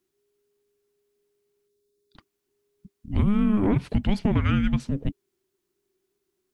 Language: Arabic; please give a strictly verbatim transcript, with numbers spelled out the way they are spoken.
عارف كنت بسمع الأغاني دي بس ما كنت